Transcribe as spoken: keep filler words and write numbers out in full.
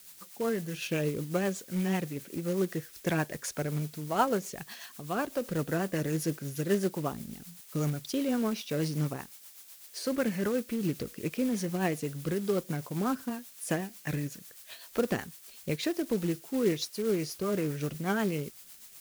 Такою душею, без нервів і великих втрат експериментувалося, варто прибрати ризик з ризикування, коли ми втілюємо щось нове. Супергерой-підліток, який називається як бредотна комаха, це ризик. Проте, якщо ти публікуєш цю історію в журналі,